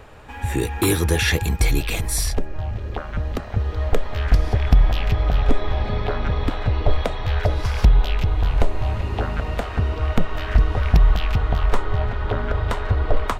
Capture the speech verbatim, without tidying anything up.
für irdische Intelligenz.